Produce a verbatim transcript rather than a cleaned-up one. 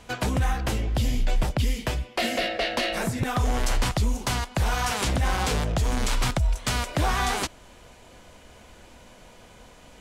Kuna ki ki ki hazina utu, hazina utu.